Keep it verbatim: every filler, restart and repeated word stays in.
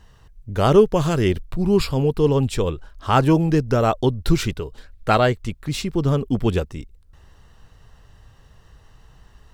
গারো পাহাড়ের পুরো সমতল অঞ্চল হাজোংদের দ্বারা অধ্যুষিত, তারা একটি কৃষিপ্রধান উপজাতি।